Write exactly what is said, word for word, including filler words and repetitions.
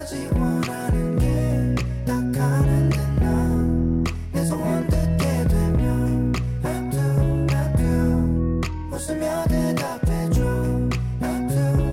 아직 원하는 게 딱 가는데 난 내 소원 듣게 되면 I do, I do 웃으며 대답해줘